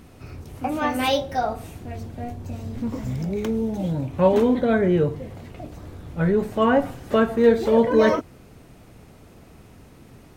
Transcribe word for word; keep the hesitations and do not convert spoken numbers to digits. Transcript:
For Michael for his birthday. Oh, how old are you? Are you five? Five years old? Like